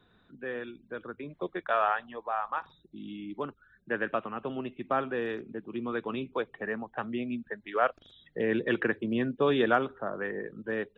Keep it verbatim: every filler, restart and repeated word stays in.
del, del retinto, que cada año va a más. Y bueno, desde el Patronato Municipal de, de Turismo de Conil, pues queremos también incentivar el, el crecimiento y el alza de, de